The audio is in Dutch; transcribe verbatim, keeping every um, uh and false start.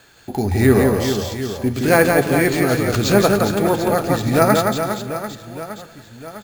Local Heroes. Dit bedrijf opereert vanuit een gezellig kantoor praktisch naast